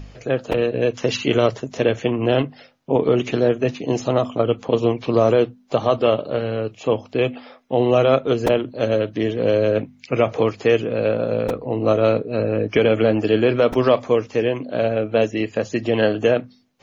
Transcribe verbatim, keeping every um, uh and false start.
Təşkilatı tərəfindən o ölkələrdəki insan haqları pozuntuları daha da e, çoxdur. Onlara özəl e, bir e, raporter e, onlara e, görevlendirilir və bu raporterin e, vəzifəsi genəldə